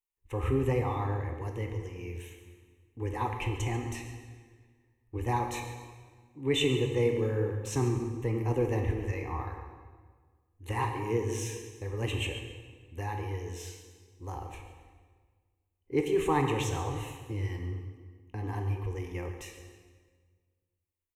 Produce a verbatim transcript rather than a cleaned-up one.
for who they are and what they believe, without contempt, without wishing that they were something other than who they are. That is a relationship. That is love. If you find yourself in an unequally yoked